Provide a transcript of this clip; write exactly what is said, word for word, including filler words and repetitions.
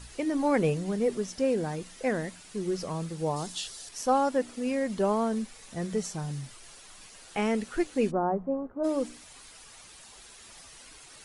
In the morning, when it was daylight, Eric, who was on the watch, saw the clear dawn and the sun, and quickly rising, clothed